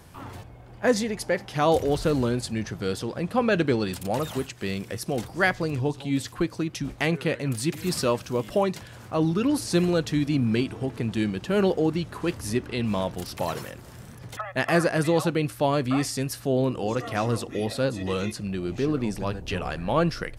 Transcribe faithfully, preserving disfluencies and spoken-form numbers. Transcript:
As you'd expect, Cal also learns some new traversal and combat abilities, one of which being a small grappling hook used quickly to anchor and zip yourself to a point a little similar to the meat hook in Doom Eternal or the quick zip in Marvel's Spider-Man. Now, as it has also been five years since Fallen Order, Cal has also learned some new abilities like Jedi Mind Trick,